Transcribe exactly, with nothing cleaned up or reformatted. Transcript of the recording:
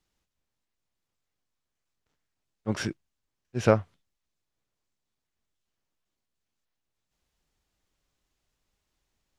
Donc c'est c'est ça.